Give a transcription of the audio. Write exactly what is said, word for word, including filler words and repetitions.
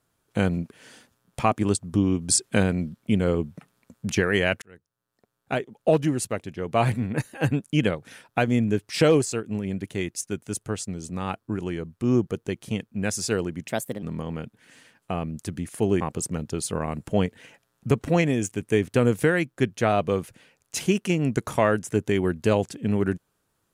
and populist boobs and, you know, geriatric. I, all due respect to Joe Biden. And, you know, I mean, the show certainly indicates that this person is not really a boob, but they can't necessarily be trusted in the moment um, to be fully compos mentis or on point. The point is that they've done a very good job of taking the cards that they were dealt in order